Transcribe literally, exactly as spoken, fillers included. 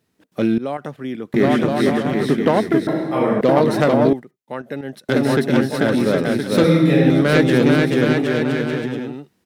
A lot of relocation. To top it, dogs have moved continents and cities as well. So imagine, imagine, imagine